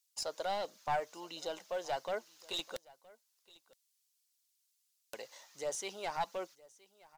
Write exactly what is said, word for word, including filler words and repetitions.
सत्रह part two result पर जाकर क्लिक कर जाकर क्लिक करें। जैसे ही यहाँ पर जैसे ही यहाँ